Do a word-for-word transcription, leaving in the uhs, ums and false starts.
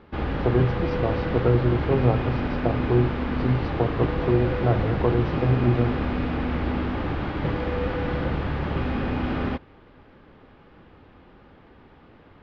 Sovětský svaz poté zrušil zákaz startu svých sportovců na jihokorejském území.